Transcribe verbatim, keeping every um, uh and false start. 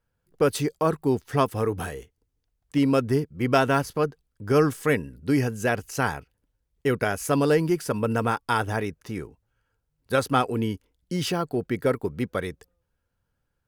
पछि अर्को फ्लपहरू भए, तीमध्ये विवादास्पद गर्लफ्रेन्ड दुई हजार चार एउटा समलैङ्गिक सम्बन्धमा आधारित थियो, जसमा उनी ईशा कोप्पिकरको विपरीत